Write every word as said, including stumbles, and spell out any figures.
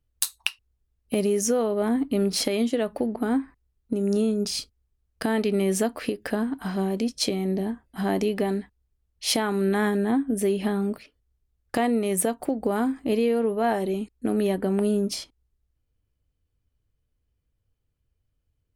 Erizooba emigisha y'enjura kugwa ni mingi kandi neeza kuhika ahari kyenda ahari igana shaaha munaana z'eihangwe kandi neeza kugwa eri ey'orubaare n'omuyaga mwingi.